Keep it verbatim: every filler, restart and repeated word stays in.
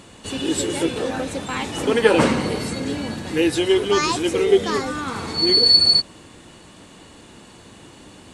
ऊपर से पाइप नहीं इसमें भी लो, दूसरे पर भी लो।